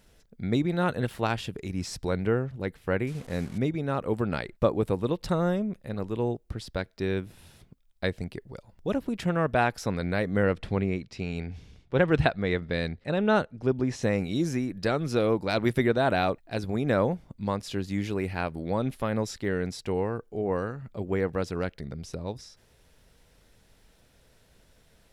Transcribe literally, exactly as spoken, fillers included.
Maybe not in a flash of eighties splendor like Freddie, and maybe not overnight, but with a little time and a little perspective, I think it will. What if we turn our backs on the nightmare of twenty eighteen, whatever that may have been? And I'm not glibly saying easy, dunzo, glad we figured that out. As we know, monsters usually have one final scare in store or a way of resurrecting themselves.